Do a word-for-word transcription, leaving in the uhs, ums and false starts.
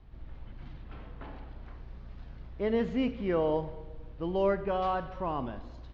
In Ezekiel, the Lord God promised,